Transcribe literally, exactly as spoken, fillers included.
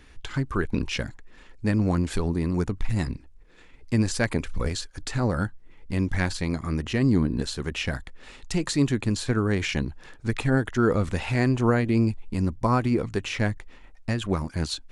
typewritten check, then one filled in with a pen. In the second place, a teller, in passing on the genuineness of a check, takes into consideration the character of the handwriting in the body of the check as well as